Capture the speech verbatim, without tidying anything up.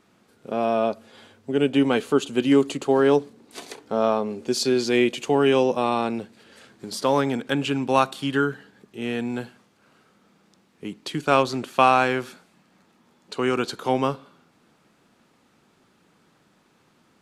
Uh, I'm going to do my first video tutorial. Um, this is a tutorial on installing an engine block heater in a two thousand five Toyota Tacoma.